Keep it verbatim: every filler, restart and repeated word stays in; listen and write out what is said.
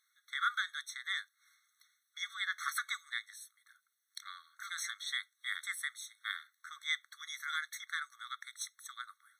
대만 반도체는 미국에는 다섯 개 공장이 있습니다. 어, 티에스엠씨, 예, 티에스엠씨. 예. 거기에 돈이 들어가는 투입하는 규모가 백십 조가 넘어요.